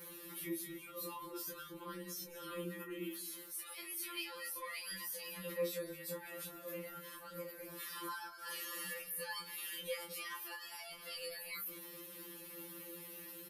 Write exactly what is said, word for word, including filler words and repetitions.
Q Studios office now minus nine degrees. So in the studio this morning, I'm just taking a picture of your direction of the way down. I'm gonna be, uh, yeah, Jeff, uh, making it here.